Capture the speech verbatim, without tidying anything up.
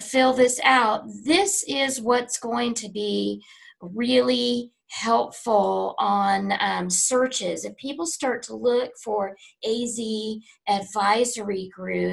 fill this out, this is what's going to be really helpful on um, searches. If people start to look for A Z advisory groups,